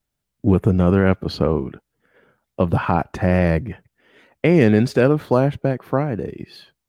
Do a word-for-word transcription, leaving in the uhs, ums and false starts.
with another episode of the Hot Tag. And instead of Flashback Fridays,